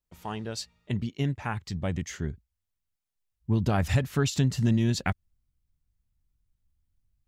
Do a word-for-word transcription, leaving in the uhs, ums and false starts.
find us and be impacted by the truth. We'll dive headfirst into the news after